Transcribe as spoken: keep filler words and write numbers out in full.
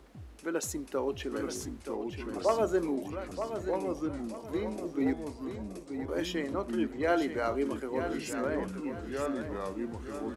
ולסמטאות שלהם. הדבר הזה מאוכלס, הדבר הזה מאוכלים וביובעים, ושאינו טריוויאלי בערים אחרות בישראל.